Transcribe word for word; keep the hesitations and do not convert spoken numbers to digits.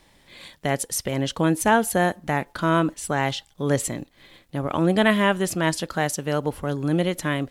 That's SpanishConSalsa.com slash listen. Now, we're only going to have this masterclass available for a limited time,